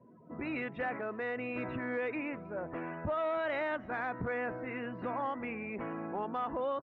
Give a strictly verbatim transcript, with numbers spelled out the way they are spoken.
Be a jack of many trades, but as I press is on me, on my whole